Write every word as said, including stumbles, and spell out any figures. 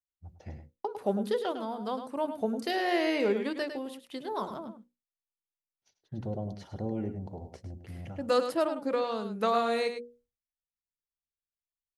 같아. 그건 범죄잖아. 난 그런 범죄에 연루되고 싶지는 않아. 좀 너랑 잘 어울리는 것 같은 느낌이라. 너처럼 그런 너의